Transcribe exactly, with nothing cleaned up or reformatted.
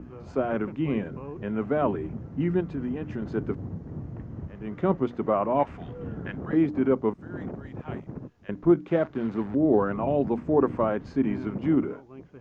side of Gien in the valley, even to the entrance at the and encompassed about Awful, and raised it up a very great height, and put captains of war in all the fortified cities of Judah.